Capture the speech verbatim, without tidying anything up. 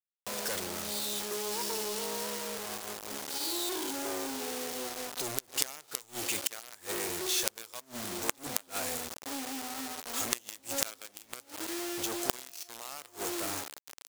तुम्हें क्या कहूँ कि क्या है शब गम बुरी बला है। हमें ये भी था गनीमत जो कोई शुमार होता,